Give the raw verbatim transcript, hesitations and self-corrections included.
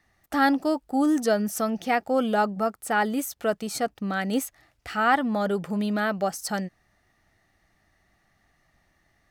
स्थानको कुल जनसङ्ख्याको लगभग चालिस प्रतिशत मानिस थार मरुभूमिमा बस्छन्।